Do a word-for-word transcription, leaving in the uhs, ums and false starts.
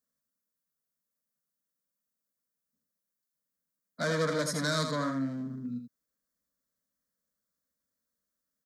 Algo relacionado con